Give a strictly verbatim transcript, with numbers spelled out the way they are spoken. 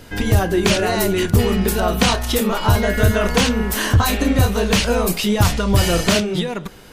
Piyada yüreli Bugün biz azat kimi anadanırdan Aydın yazılı ön ki yahlamalardan